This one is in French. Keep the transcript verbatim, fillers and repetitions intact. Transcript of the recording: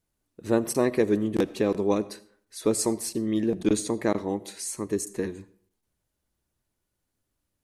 vingt-cinq avenue de la Pierre Droite, soixante-six mille deux cent quarante Saint-Estève